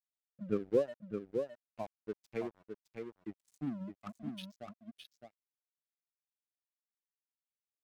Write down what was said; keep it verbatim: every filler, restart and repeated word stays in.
The red, the red of the tail, the tail is seen on each side, each side.